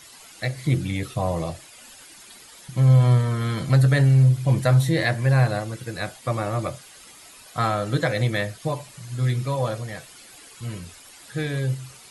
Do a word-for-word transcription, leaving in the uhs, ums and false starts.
Active Recall เหรออืมมันจะเป็นผมจำชื่อแอปไม่ได้แล้วมันจะเป็นแอปประมาณว่าแบบอ่ารู้จักอันนี้ไหมพวก Duolingo อะไรพวกเนี้ยอืมคือ